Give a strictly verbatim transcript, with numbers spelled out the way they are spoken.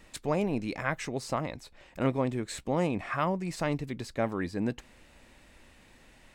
explaining the actual science, and I'm going to explain how these scientific discoveries in the